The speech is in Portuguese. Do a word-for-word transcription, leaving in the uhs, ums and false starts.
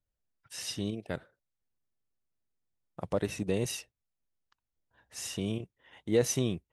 Sim, cara. Aparecidense. Sim. E assim.